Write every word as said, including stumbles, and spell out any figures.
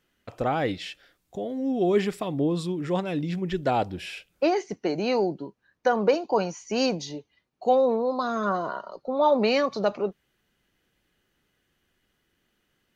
atrás com o hoje famoso jornalismo de dados. Esse período também coincide com, uma, com um aumento da produção